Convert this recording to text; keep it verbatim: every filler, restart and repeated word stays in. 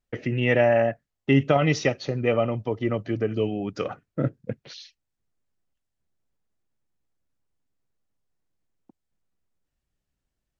per finire che i toni si accendevano un pochino più del dovuto.